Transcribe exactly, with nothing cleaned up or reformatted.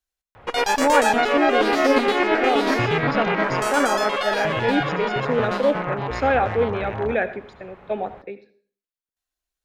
Maailmas suurimad põlvikukraanid kasvatatakse tänavatele ja üksteise suunas rohkem kui saja tonni jagu üleküpsenud tomateid.